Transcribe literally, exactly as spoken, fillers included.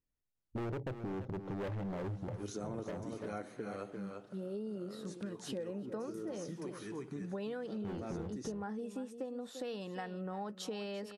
Voy a repetir otro tu viaje en la isla. Ey, súper chévere entonces. Bueno, ¿y, ¿y qué más hiciste, no sé, en las noches?